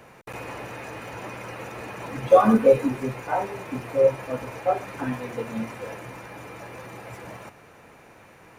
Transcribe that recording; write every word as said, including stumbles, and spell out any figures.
Johnny Depp is a silent teacher for the first time in the game film.